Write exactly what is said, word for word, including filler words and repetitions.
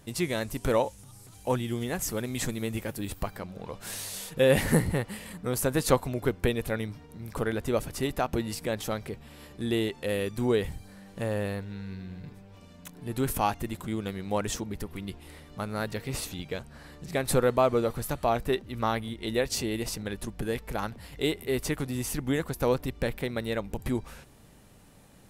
I giganti però ho l'illuminazione e mi sono dimenticato di spaccamuro. Eh, nonostante ciò comunque penetrano in, in correlativa facilità. Poi gli sgancio anche le eh, due ehm, le due fatte, di cui una mi muore subito, quindi mannaggia che sfiga. Sgancio il re barbaro da questa parte, i maghi e gli arcieri assieme alle truppe del clan, e, e cerco di distribuire questa volta i P E K K A in maniera un po' più